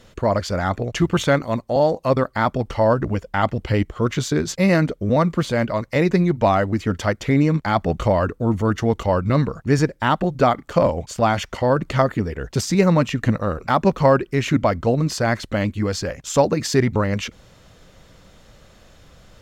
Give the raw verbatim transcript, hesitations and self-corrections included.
products at Apple, two percent on all other Apple Card with Apple Pay purchases, and one percent on anything you buy with your titanium Apple Card or virtual card number. Visit apple.co slash card calculator to see how much you can earn. Apple Card issued by Goldman Sachs Bank U S A, Salt Lake City branch.